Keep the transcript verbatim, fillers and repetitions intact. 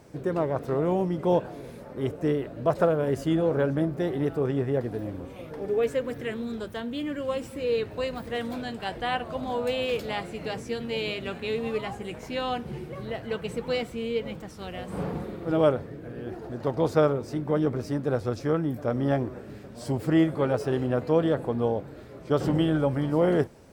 El tema gastronómico este, va a estar agradecido realmente en estos diez días que tenemos. Uruguay se muestra al mundo. También Uruguay se puede mostrar al mundo en Qatar. ¿Cómo ve la situación de lo que hoy vive la selección, lo que se puede decidir en estas horas? Bueno, a ver, eh, me tocó ser cinco años presidente de la asociación y también sufrir con las eliminatorias. Cuando yo asumí en el dos mil nueve,